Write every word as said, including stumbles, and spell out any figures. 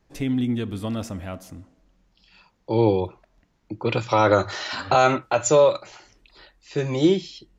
Themen liegen dir besonders am Herzen? Oh, gute Frage. Ähm, also für mich